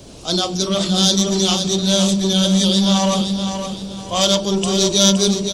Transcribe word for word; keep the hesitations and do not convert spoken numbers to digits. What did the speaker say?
عن عبد الرحمن بن عبد الله بن أبي عمارة قال قلت لجابر